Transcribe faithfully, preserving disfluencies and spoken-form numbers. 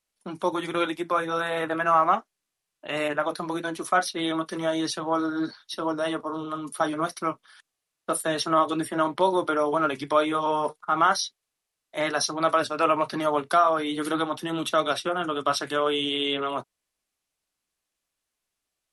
Un poco yo creo que el equipo ha ido de, de menos a más. Eh, le ha costado un poquito enchufarse y hemos tenido ahí ese gol, ese gol de ellos por un, un fallo nuestro. Entonces eso nos ha condicionado un poco, pero bueno, el equipo ha ido a más. Eh, la segunda parte sobre todo lo hemos tenido volcado y yo creo que hemos tenido muchas ocasiones. Lo que pasa es que hoy no hemos